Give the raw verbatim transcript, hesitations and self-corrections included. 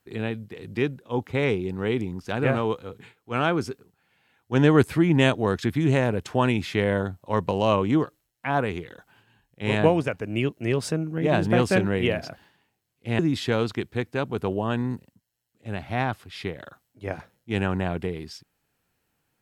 and I d- did okay in ratings. I don't yeah. know uh, when I was when there were three networks. If you had a twenty share or below, you were out of here. And what was that? The Niel- Nielsen ratings? Yeah, Nielsen ratings. Yeah. And these shows get picked up with a one and a half share. Yeah. You know, nowadays.